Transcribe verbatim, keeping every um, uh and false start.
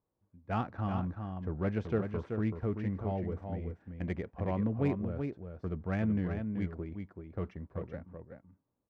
dot com to register for a free coaching call with me and to get put on the wait list for the brand new weekly coaching program.